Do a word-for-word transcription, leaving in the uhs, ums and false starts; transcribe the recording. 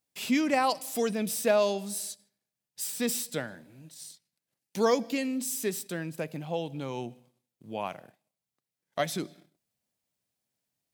hewed out for themselves cisterns, broken cisterns that can hold no water. All right, so